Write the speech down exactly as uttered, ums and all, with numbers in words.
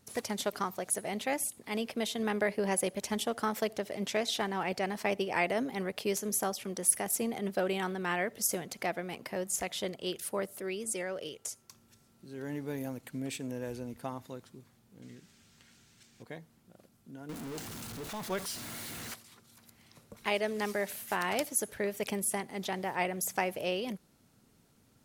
Potential conflicts of interest. Any commission member who has a potential conflict of interest shall now identify the item and recuse themselves from discussing and voting on the matter pursuant to Government Code Section eight four three oh eight. Is there anybody on the commission that has any conflicts with any? Okay, uh, none, no, no conflicts. Item number five is approve the consent agenda items five A and